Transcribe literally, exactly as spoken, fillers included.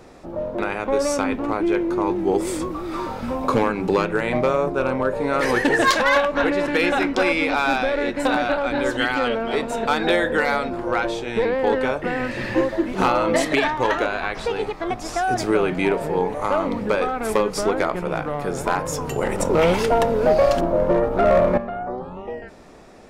And I have this side project called Wolfcorn Blood Rainbow that I'm working on, which is which is basically uh, it's uh, underground it's underground Russian polka, um, speed polka actually. It's, it's really beautiful, um, but folks, look out for that because that's where it's at.